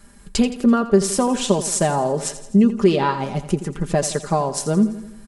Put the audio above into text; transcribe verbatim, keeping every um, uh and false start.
take them up as social cells, nuclei, I think the professor calls them.